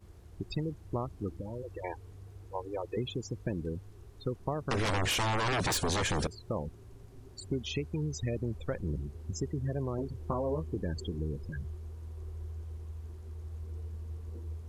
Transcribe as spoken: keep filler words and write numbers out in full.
The timid flock looked all aghast, while the audacious offender, so far from having shown any disposition to skulk, stood shaking his head and threatening, as if he had a mind to follow up the dastardly attack.